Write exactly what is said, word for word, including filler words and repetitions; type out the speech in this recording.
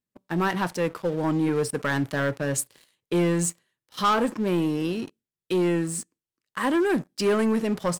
I might have to call on you as the brand therapist, is part of me is, I don't know, dealing with imposter